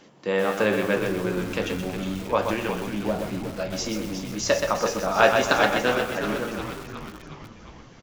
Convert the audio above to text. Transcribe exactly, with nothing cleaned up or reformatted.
Then after that we went to catch a movie. Wow, during the movie, what we like you see, we, we sat opposite. Ah, this time I didn't. I didn't